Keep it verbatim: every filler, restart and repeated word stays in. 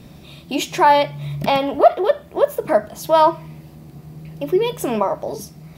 You should try it. And what what what's the purpose? Well, if we make some marbles,